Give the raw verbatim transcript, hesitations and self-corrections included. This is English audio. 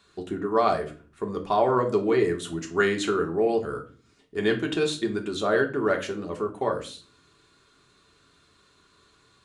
to derive from the power of the waves which raise her and roll her, an impetus in the desired direction of her course.